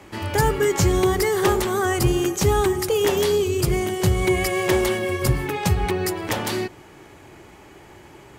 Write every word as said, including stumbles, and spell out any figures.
तब जान हमारी जाती है।